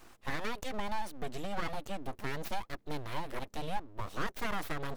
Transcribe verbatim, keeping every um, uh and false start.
हालांकि मैंने उस बिजली वाले की दुकान से अपने नए घर के लिए बहुत सारा सामान